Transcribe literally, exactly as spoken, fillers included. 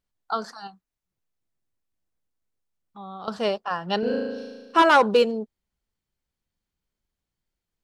โอเคอ๋อโอเคค่ะงั้นถ้าเราบิน